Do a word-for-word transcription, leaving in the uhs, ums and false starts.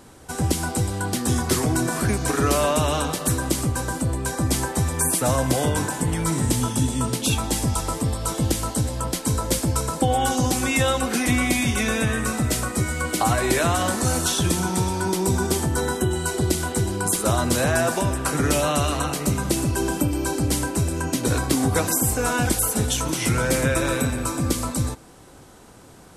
І друг, і брат, самотню ніч полум'ям гріє, а я лечу за небо край, де туга в серце чуже.